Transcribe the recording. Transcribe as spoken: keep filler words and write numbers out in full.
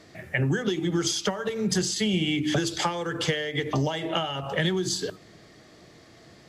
And really, we were starting to see this powder keg light up, and it was